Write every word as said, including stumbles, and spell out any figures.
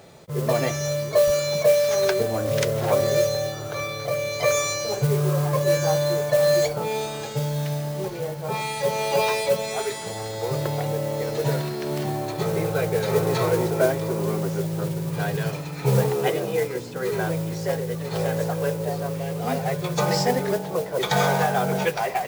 Good morning. Good morning. How are you? It seems like a these back to the room is just perfect. I know. But I didn't hear your story about it. You said it. Did you send a clip to somebody? I, I, I sent a clip to a customer. It's not out of shit. I had.